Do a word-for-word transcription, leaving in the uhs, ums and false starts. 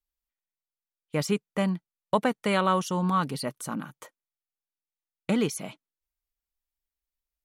Ja sitten opettaja lausuu maagiset sanat. Eli se.